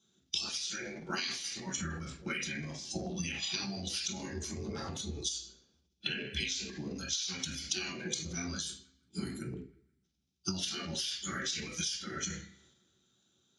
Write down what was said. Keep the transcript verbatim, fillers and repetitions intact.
Blessing Wrathforger with waiting a holy hailstorm from the mountains, and a patient one that sweateth down into the valleys. Very good. Else I will scourge you with the scourger.